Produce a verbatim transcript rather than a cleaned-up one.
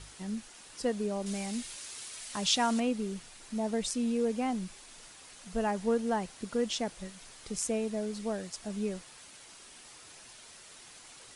said the old man. "I shall, maybe, never see you again, but I would like the Good Shepherd to say those words of you."